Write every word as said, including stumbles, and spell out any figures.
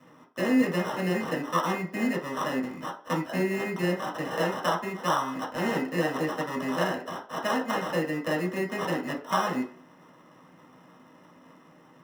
Those are destinations for unbeatable savings, from food, gifts to show-stopping songs, and irresistible desserts. Start by saving thirty-three percent at party.